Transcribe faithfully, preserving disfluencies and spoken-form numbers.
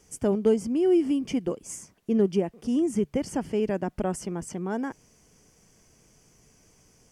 Estão dois mil e vinte e dois. E no dia quinze, terça-feira da próxima semana,